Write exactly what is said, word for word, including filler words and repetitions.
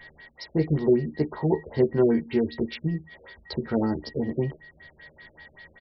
Secondly, the court had no jurisdiction to grant an